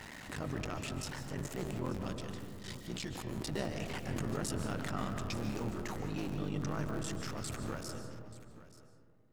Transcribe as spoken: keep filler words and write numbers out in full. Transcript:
coverage options that fit your budget. Get your quote today at Progressive dot com to join the over twenty-eight million drivers who trust Progressive.